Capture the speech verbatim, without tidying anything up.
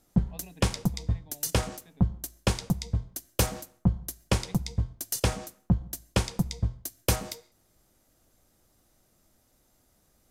Otro tres, eso tiene como un completo.